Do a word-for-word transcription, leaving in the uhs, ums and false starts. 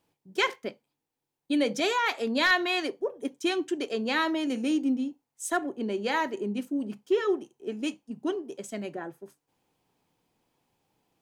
Gerte ina jeyaa e nyaameele ɓurɗe teeŋtude e nyaameele leydi ndi sabu ina yaada e ndefuuji keewɗi e leƴƴi gonɗi e Sénégal fof.